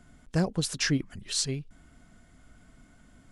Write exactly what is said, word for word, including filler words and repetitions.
That was the treatment, you see.